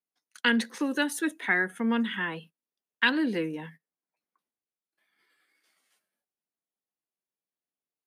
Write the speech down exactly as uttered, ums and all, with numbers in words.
and clothe us with power from on high. Alleluia.